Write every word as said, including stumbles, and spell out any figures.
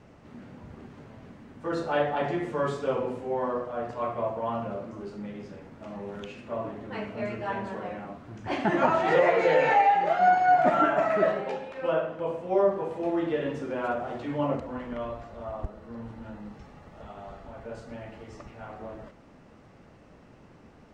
First, I, I do first, though, before I talk about Rhonda, who is amazing. I don't know where she's probably doing a hundred things right now. uh, but before before we get into that, I do want to bring up uh, the groomsman, uh, my best man, Casey Kaplan.